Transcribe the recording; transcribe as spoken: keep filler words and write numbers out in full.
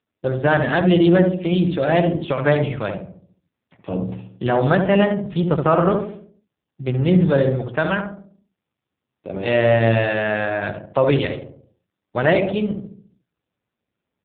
طب استنى قبل دي بس في سؤال ثعباني شوية. اتفضل. لو مثلا في تصرف بالنسبة للمجتمع تمام آه طبيعي، ولكن